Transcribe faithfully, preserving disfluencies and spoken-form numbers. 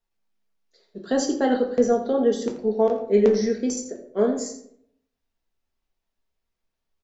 Le principal représentant de ce courant est le juriste Hans